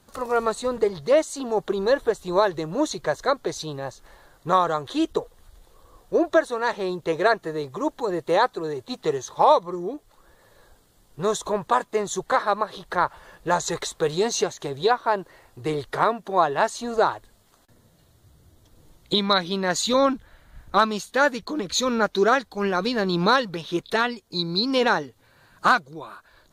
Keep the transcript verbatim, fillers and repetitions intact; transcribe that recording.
Programación del décimo primer Festival de Músicas Campesinas, Naranjito. Un personaje integrante del grupo de teatro de títeres Habru nos comparte en su caja mágica las experiencias que viajan del campo a la ciudad. Imaginación, amistad y conexión natural con la vida animal, vegetal y mineral. Agua,